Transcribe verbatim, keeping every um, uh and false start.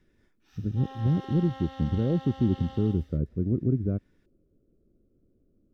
Like, what, what, what is this thing? Because I also see the conservative side. So like, what, what exactly?